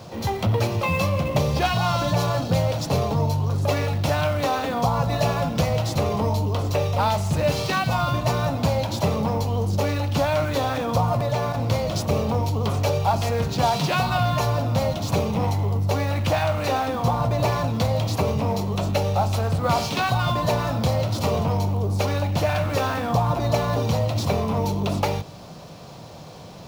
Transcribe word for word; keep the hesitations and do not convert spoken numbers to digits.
Babylon makes the rules, we'll carry on. Babylon makes the rules. I said Babylon makes the rules, we'll carry on. Babylon makes the rules. I said Babylon makes the rules, we'll carry on. Babylon makes the rules. I said Rasta. Babylon makes the rules, we'll carry on. Babylon makes the rules.